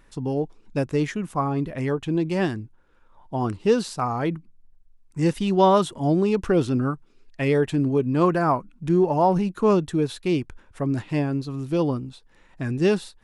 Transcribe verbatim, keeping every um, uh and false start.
possible that they should find Ayrton again. On his side, if he was only a prisoner, Ayrton would no doubt do all he could to escape from the hands of the villains, and this